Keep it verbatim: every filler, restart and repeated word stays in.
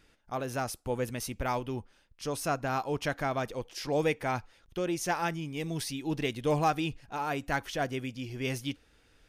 Ale zas povedzme si pravdu, čo sa dá očakávať od človeka, ktorý sa ani nemusí udrieť do hlavy a aj tak všade vidí hviezdi.